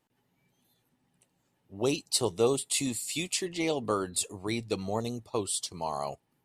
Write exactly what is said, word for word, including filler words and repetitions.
Wait till those two future jailbirds read the Morning Post tomorrow.